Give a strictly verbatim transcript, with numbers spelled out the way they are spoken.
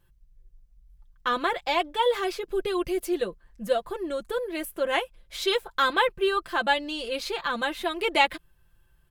আমার একগাল হাসি ফুটে উঠেছিল যখন নতুন রেস্তোরাঁয় শেফ আমার প্রিয় খাবার নিয়ে এসে আমার সঙ্গে দেখা।